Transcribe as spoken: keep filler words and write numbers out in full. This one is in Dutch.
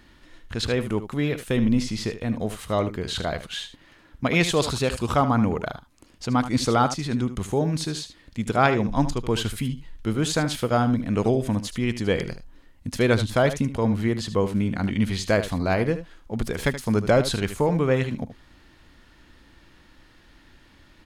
Geschreven door queer, feministische en of vrouwelijke schrijvers. Maar eerst zoals gezegd Rugama Noorda. Ze maakt installaties en doet performances die draaien om antroposofie, bewustzijnsverruiming en de rol van het spirituele. In tweeduizend vijftien promoveerde ze bovendien aan de Universiteit van Leiden op het effect van de Duitse reformbeweging op